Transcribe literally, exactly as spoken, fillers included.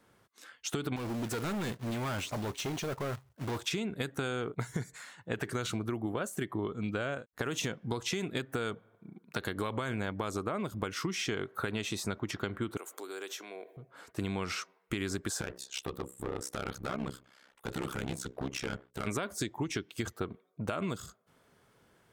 Что это могут быть за данные, не важно. А блокчейн что такое? Блокчейн — это, это к нашему другу Вастрику, да. Короче, блокчейн — это такая глобальная база данных, большущая, хранящаяся на куче компьютеров, благодаря чему ты не можешь перезаписать что-то в старых данных, в которых хранится куча транзакций, куча каких-то данных,